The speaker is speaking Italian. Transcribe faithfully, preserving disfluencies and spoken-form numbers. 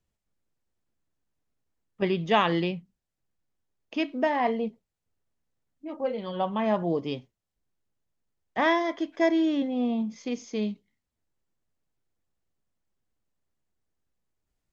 Quelli gialli? Che belli! Io quelli non l'ho mai avuti. Eh, che carini! Sì, sì.